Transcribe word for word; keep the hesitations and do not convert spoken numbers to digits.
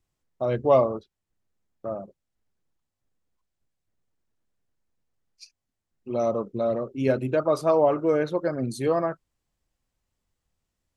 adecuados. Claro, claro, claro. ¿Y a ti te ha pasado algo de eso que mencionas?